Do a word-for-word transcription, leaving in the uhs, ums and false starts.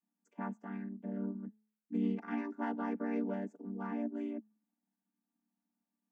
Cast iron boom. The Ironclad Library was widely